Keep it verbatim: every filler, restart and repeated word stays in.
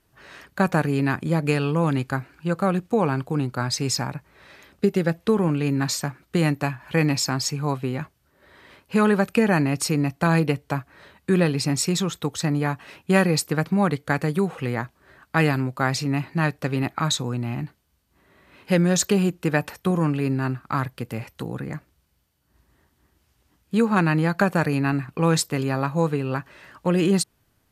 Katariina Jagellonika, joka oli Puolan kuninkaan sisar, pitivät Turun linnassa pientä renessanssihovia. He olivat keränneet sinne taidetta, ylellisen sisustuksen ja järjestivät muodikkaita juhlia ajanmukaisine näyttävine asuineen. He myös kehittivät Turun linnan arkkitehtuuria. Juhanan ja Katariinan loistelijalla hovilla oli